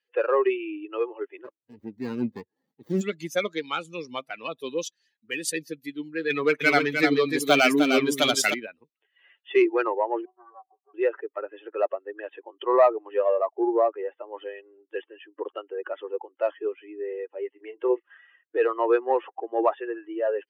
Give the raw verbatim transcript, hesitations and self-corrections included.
terror y no vemos el final. Efectivamente. Es quizá lo que más nos mata, ¿no? A todos, ver esa incertidumbre de no ver claramente, claramente dónde está la luz, dónde está la salida, ¿no? Sí, bueno, vamos viendo los días que parece ser que la pandemia se controla, que hemos llegado a la curva, que ya estamos en descenso importante de casos de contagios y de fallecimientos, pero no vemos cómo va a ser el día después